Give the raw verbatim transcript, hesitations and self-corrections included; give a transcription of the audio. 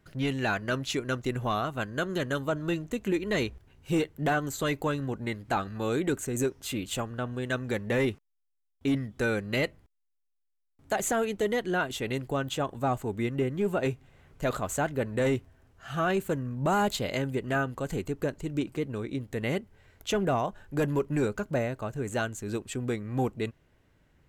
nhiên là năm triệu năm tiến hóa và năm nghìn năm văn minh tích lũy này hiện đang xoay quanh một nền tảng mới được xây dựng chỉ trong năm mươi năm gần đây. Internet. Tại sao Internet lại trở nên quan trọng và phổ biến đến như vậy? Theo khảo sát gần đây, hai phần ba trẻ em Việt Nam có thể tiếp cận thiết bị kết nối Internet. Trong đó, gần một nửa các bé có thời gian sử dụng trung bình một đến